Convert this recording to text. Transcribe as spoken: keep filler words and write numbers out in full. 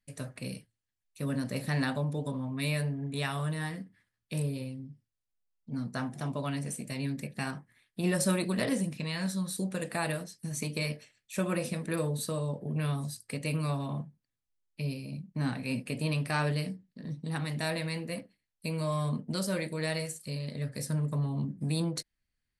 estos que, que bueno, te dejan la compu como medio en diagonal, eh, no, tam- tampoco necesitaría un teclado. Y los auriculares en general son súper caros, así que yo, por ejemplo, uso unos que tengo, eh, nada, que, que tienen cable, lamentablemente. Tengo dos auriculares, eh, los que son como vintage